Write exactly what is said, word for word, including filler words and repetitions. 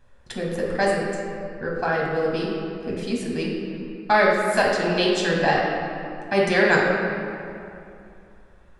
"Twins at present," replied Willoughby, confusedly, "are of such a nature that I dare not."